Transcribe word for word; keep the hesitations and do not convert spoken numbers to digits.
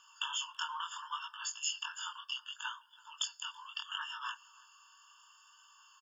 Resulta una forma de plasticitat fenotípica, un concepte evolutiu rellevant.